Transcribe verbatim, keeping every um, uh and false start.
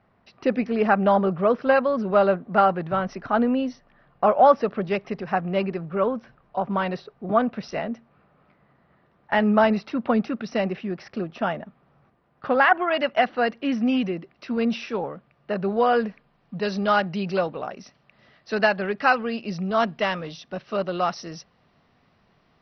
typically have normal growth levels well above advanced economies, are also projected to have negative growth of minus one percent and minus two point two percent if you exclude China. Collaborative effort is needed to ensure that the world does not deglobalize, so that the recovery is not damaged by further losses